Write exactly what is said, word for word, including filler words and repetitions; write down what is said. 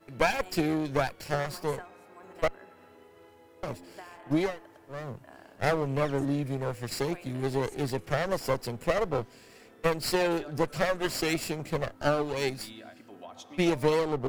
back to that constant. We are alone. I will never leave you nor forsake you is a, is a promise that's incredible. And so the conversation can always be available